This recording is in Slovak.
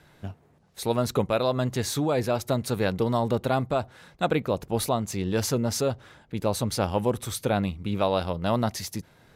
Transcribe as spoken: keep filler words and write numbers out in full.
V slovenskom parlamente sú aj zástancovia Donalda Trumpa, napríklad poslanci el es en es. Pýtal som sa hovorcu strany bývalého neonacistického